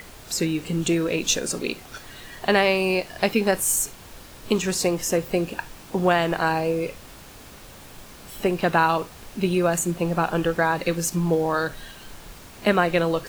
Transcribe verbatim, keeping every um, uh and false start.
so you can do eight shows a week. And I, I think that's interesting because I think when I think about the U S and think about undergrad, it was more, am I going to look